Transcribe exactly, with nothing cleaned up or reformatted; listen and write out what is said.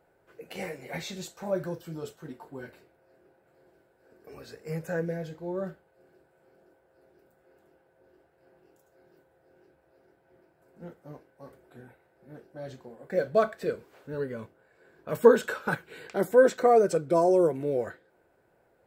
Again, I should just probably go through those pretty quick. What was it? Anti-Magic Aura? Oh, oh, okay. Magic Aura. Okay, a buck two. There we go. Our first card, our first card that's a dollar or more.